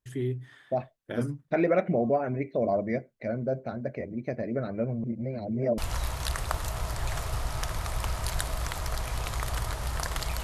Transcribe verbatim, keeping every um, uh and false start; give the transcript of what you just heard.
في ايه. صح. بس فاهم. خلي بالك موضوع امريكا والعربيات الكلام ده، انت عندك امريكا تقريبا عامله لهم مية على مية